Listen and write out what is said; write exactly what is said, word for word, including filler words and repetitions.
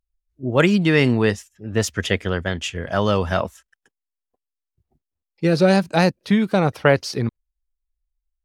What are you doing with this particular venture, L O Health? Yeah, so I have I had two kind of threads in